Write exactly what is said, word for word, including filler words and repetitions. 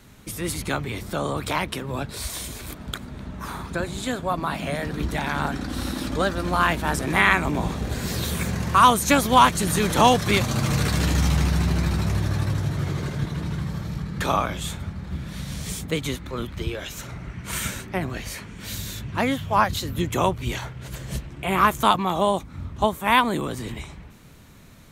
This is gonna be a solo Catkin one. Don't you just want my hair to be down? Living life as an animal. I was just watching Zootopia. Cars. They just pollute the earth. Anyways, I just watched Zootopia, and I thought my whole whole family was in it.